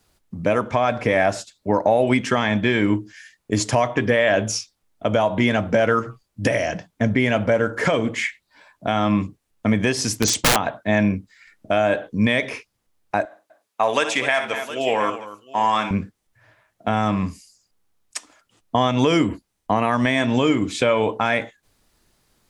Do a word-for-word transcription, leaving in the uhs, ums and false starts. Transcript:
better podcast where all we try and do is talk to dads about being a better dad and being a better coach. Um, I mean, this is the spot. And uh, Nick, I, I'll let you have the floor on um, on Lou, on our man Lou. So I